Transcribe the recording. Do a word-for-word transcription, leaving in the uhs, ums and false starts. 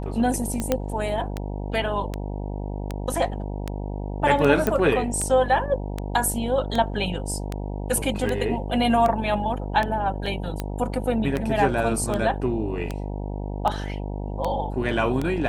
Entonces, No sé si se pueda, pero, o sea, de para mí la poder se mejor puede. consola ha sido la Play dos. Es que Ok. yo le tengo un enorme amor a la Play dos porque fue mi Mira que yo primera la dos no la consola. tuve. Ay, no. Jugué la uno y la